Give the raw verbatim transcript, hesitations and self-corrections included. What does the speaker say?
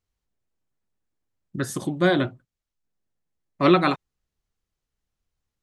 بس خد بالك، اقول لك على